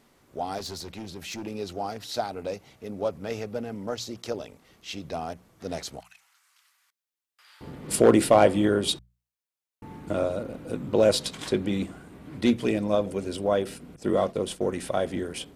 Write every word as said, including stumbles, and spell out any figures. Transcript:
Wise is accused of shooting his wife Saturday in what may have been a mercy killing. She died the next morning. forty-five years, uh, blessed to be deeply in love with his wife throughout those forty-five years.